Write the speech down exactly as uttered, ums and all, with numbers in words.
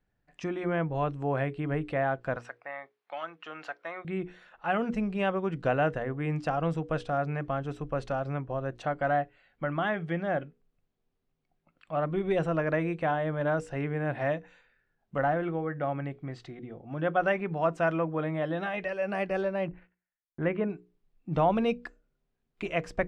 Actually में बहुत वो है कि भाई क्या कर सकते हैं, कौन चुन सकते हैं, क्योंकि आई डोंट थिंक कि यहाँ पे कुछ गलत है, क्योंकि इन चारों सुपरस्टार्स ने, पांचों सुपरस्टार्स ने बहुत अच्छा करा है। बट माय विनर, और अभी भी ऐसा लग रहा है कि क्या ये मेरा सही विनर है, but I will go with Dominik Mysterio. मुझे पता है कि बहुत सारे लोग बोलेंगे LA Knight LA Knight LA Knight, लेकिन डोमिनिक की एक्सपेक्ट